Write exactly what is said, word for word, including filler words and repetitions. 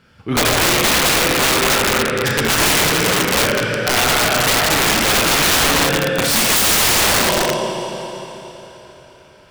We've got